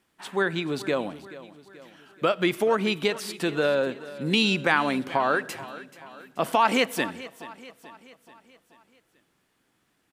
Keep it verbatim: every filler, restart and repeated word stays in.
That's where he was going. But before he gets to the knee-bowing part, a thought hits him.